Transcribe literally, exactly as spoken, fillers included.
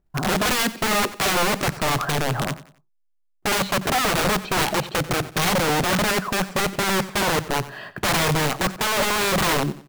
Vyvrátil Lotasa Harryho. Naše prvé rodičia ešte pred pádom do hriechu svetili svetu, ktorá bola ustanovená v Rími.